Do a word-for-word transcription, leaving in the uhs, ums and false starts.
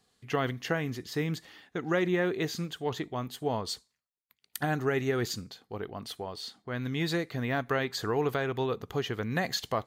Driving trains, it seems that radio isn't what it once was. And radio isn't what it once was. When the music and the ad breaks are all available at the push of a next button,